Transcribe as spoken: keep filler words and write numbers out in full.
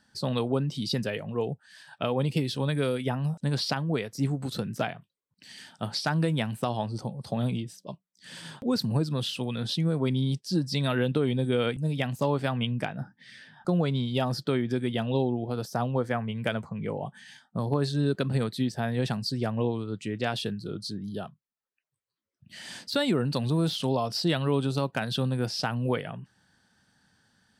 送的温体现宰羊肉，呃，维尼可以说那个羊那个膻味啊几乎不存在啊，呃，膻跟羊骚好像是同同样意思吧。为什么会这么说呢？是因为维尼至今啊，人对于那个那个羊骚味非常敏感啊，跟维尼一样是对于这个羊肉炉或者膻味非常敏感的朋友啊，呃，或者是跟朋友聚餐又想吃羊肉的绝佳选择之一啊。虽然有人总是会说啦，吃羊肉就是要感受那个膻味啊，